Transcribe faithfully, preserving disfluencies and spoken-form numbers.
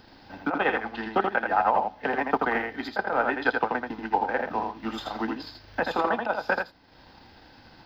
L'avere un genitore italiano, elemento che rispetto alla legge attualmente in vigore, lo ius sanguinis, è solamente al sesto